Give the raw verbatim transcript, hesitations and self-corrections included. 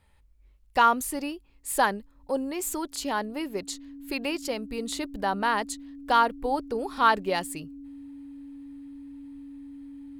Kamsky ਸੰਨ ਉੱਨੀ ਸੌ ਛਿਆਨਵੇਂ ਵਿੱਚ ਫਿਡੇ ਚੈਂਪੀਅਨਸ਼ਿਪ ਦਾ ਮੈਚ ਕਾਰਪੋਵ ਤੋਂ ਹਾਰ ਗਿਆ ਸੀ।